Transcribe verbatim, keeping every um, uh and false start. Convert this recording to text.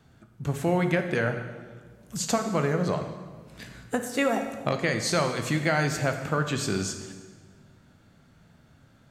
Before we get there, let's talk about Amazon. Let's do it. Okay, so if you guys have purchases